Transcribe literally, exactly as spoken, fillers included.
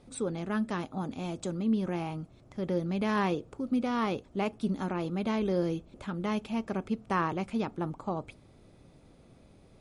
ส่วนในร่างกายอ่อนแอจนไม่มีแรงเธอเดินไม่ได้พูดไม่ได้และกินอะไรไม่ได้เลยทำได้แค่กระพริบตาและขยับลำคอ